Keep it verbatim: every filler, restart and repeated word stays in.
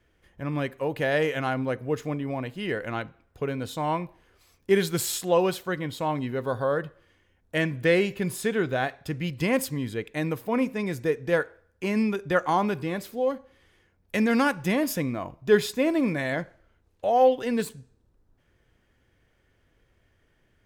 And I'm like, okay. And I'm like, which one do you want to hear? And I put in the song. It is the slowest freaking song you've ever heard. And they consider that to be dance music. And the funny thing is that they're in, the, they're on the dance floor and they're not dancing though. They're standing there all in this